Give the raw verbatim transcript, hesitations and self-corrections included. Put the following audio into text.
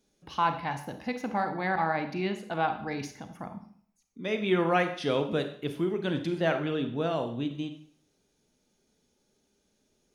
podcast that picks apart where our ideas about race come from. Maybe you're right, Joe, but if we were going to do that really well, we'd need